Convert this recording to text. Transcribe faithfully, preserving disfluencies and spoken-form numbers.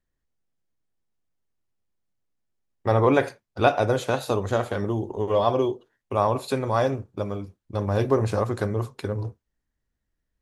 ما انا بقول لك لا، ده مش هيحصل ومش هيعرف يعملوه، ولو عملوا ولو عملوه في سن معين، لما لما هيكبر مش هيعرفوا يكملوا في الكلام ده.